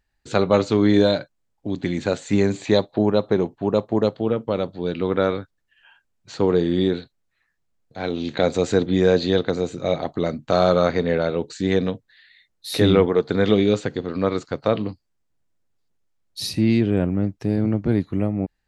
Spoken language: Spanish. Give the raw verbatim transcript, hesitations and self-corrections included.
salvar su vida, utiliza ciencia pura, pero pura, pura, pura para poder lograr sobrevivir. Alcanza a hacer vida allí, alcanza a, a plantar, a generar oxígeno, que Sí, logró tenerlo vivo hasta que fueron a rescatarlo. sí, realmente una película muy